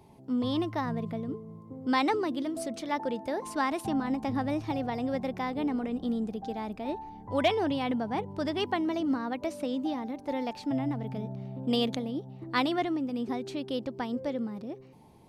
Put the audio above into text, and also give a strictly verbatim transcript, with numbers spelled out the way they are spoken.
மேனகா அவர்களும் மனம் மகிழும் சுற்றுலா குறித்து சுவாரஸ்யமான தகவல்களை வழங்குவதற்காக நம்முடன் இணைந்திருக்கிறார்கள். உடன் உரையாடுபவர் புதுகை பண்பலை மாவட்ட செய்தியாளர் திரு லக்ஷ்மணன் அவர்கள். நேயர்களே, அனைவரும் இந்த நிகழ்ச்சியை கேட்டு பயன்பெறுமாறு